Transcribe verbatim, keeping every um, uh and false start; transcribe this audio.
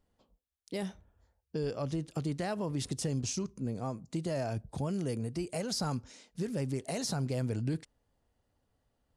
Ja. Øh, og, det, og det er der, hvor vi skal tage en beslutning om, det der grundlæggende, det er alle sammen, ved du hvad, vi vil alle sammen gerne være lykkelige.